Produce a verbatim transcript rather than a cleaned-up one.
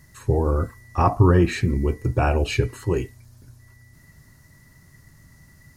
for operation with the battleship fleet.